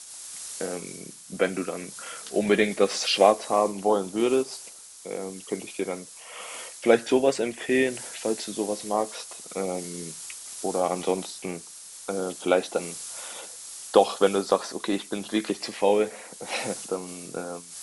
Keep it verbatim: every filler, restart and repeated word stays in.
Ähm, wenn du dann unbedingt das Schwarz haben wollen würdest, ähm, könnte ich dir dann vielleicht sowas empfehlen, falls du sowas magst. Ähm, oder ansonsten äh, vielleicht dann doch, wenn du sagst, okay, ich bin wirklich zu faul, dann ähm,